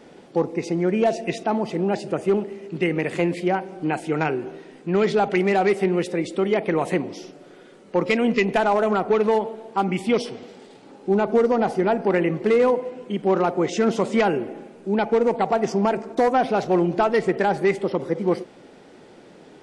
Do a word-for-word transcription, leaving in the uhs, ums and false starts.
Porque, señorías, estamos en una situación de emergencia nacional. No es la primera vez en nuestra historia que lo hacemos. ¿Por qué no intentar ahora un acuerdo ambicioso? Un acuerdo nacional por el empleo y por la cohesión social. Un acuerdo capaz de sumar todas las voluntades detrás de estos objetivos.